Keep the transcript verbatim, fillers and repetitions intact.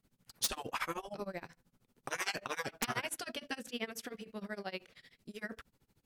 So how? Oh yeah. I, I, and I still get those D Ms from people who are like, "You're